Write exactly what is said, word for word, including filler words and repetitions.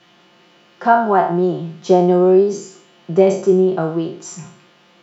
Come what may, January's destiny awaits.